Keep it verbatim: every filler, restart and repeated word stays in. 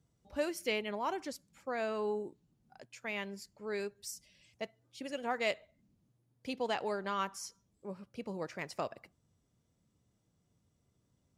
posted in a lot of just pro-trans groups that she was going to target people that were not people who were transphobic.